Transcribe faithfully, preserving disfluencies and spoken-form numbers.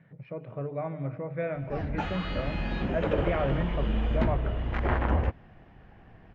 مشروع تخرج عمل مشروع فعلا كويس جدا، تمام، قدم بيه على منحة في الجامعة